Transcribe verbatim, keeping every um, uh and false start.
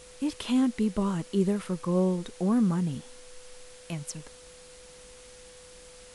"It can't be bought either for gold or money," answered